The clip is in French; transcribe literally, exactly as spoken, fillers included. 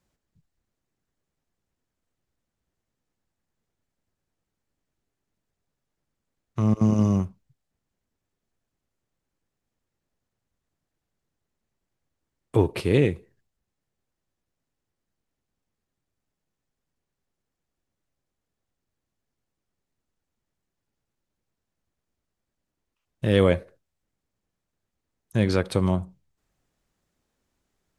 Hmm. Ok. Et ouais, exactement.